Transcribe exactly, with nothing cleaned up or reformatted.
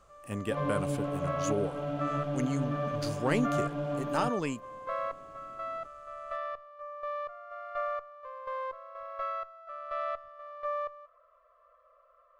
and get benefit and absorb. When you drink it, it not only